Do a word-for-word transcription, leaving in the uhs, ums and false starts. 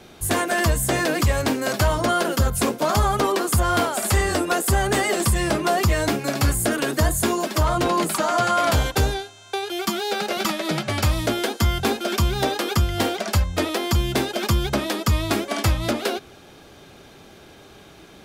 Seni sevgen dağlarda çoban olsa, sevme seni sevmegen Mısır'da sultan olsa.